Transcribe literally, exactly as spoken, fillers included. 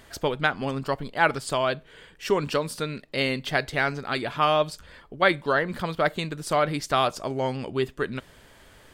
spot with Matt Moylan dropping out of the side. Sean Johnston and Chad Townsend are your halves. Wade Graham comes back into the side. He starts along with Britton